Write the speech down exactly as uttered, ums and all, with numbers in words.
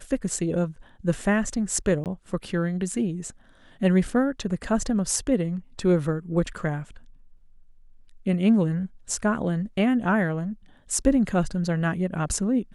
efficacy of the fasting spittle for curing disease, and refer to the custom of spitting to avert witchcraft. In England, Scotland, and Ireland, spitting customs are not yet obsolete.